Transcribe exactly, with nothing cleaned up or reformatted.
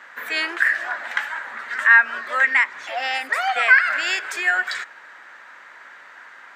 I think I'm gonna end the video.